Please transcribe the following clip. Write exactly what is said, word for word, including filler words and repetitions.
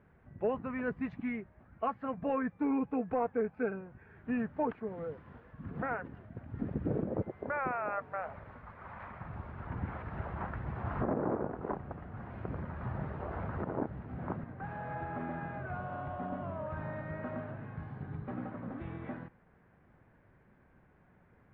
Поздрави на всички! Аз съм Боби Турото Батенце! И почваме! Мам! Мама!